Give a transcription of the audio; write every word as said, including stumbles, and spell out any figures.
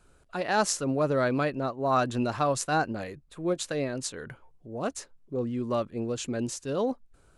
I asked them whether I might not lodge in the house that night, to which they answered, "What? Will you love Englishmen still?"